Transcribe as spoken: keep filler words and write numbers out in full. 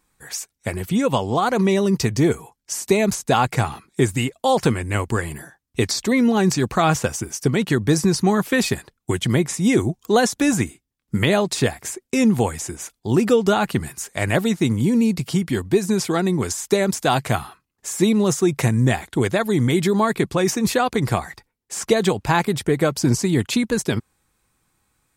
And if you have a lot of mailing to do, Stamps dot com is the ultimate no-brainer. It streamlines your processes to make your business more efficient, which makes you less busy. Mail checks, invoices, legal documents, and everything you need to keep your business running with Stamps dot com. Seamlessly connect with every major marketplace and shopping cart. Schedule package pickups and see your cheapest and